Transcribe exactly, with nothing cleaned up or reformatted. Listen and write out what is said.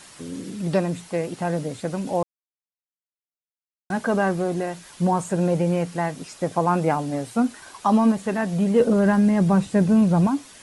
Bir dönem işte İtalya'da yaşadım. Or ne kadar böyle muasır medeniyetler işte falan diye anlıyorsun. Ama mesela dili öğrenmeye başladığın zaman